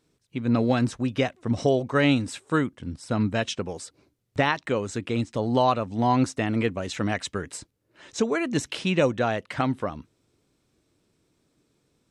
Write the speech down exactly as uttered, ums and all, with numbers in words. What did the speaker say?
even the ones we get from whole grains, fruit, and some vegetables. That goes against a lot of long-standing advice from experts. So where did this keto diet come from?